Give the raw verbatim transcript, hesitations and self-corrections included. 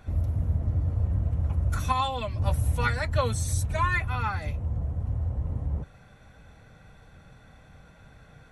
column of fire. That goes sky high.